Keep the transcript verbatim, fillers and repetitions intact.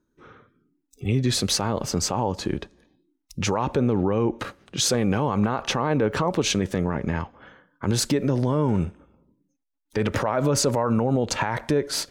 You need to do some silence and solitude. Dropping the rope, just saying, no, I'm not trying to accomplish anything right now. I'm just getting alone. They deprive us of our normal tactics